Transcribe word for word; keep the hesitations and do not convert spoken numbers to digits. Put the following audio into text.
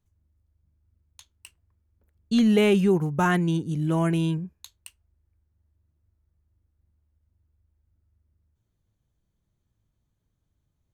Ilẹ̀ Yorùbá ni Ìlọrin.